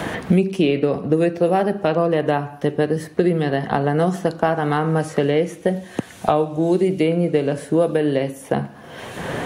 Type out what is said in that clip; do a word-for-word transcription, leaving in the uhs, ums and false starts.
Mi chiedo dove trovare parole adatte per esprimere alla nostra cara mamma celeste auguri degni della sua bellezza.